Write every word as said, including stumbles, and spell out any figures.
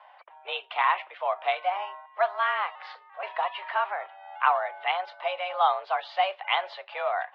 Need cash before payday? Relax. We've got you covered. Our advanced payday loans are safe and secure.